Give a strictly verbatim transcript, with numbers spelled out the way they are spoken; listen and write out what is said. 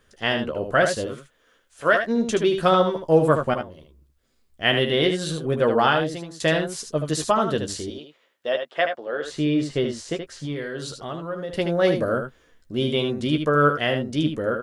and oppressive threaten to become overwhelming, and it is with a rising sense of despondency that Kepler sees his six years' unremitting labor leading deeper and deeper